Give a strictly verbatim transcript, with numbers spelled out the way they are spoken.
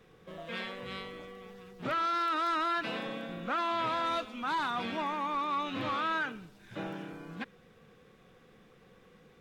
Lord knows my woman.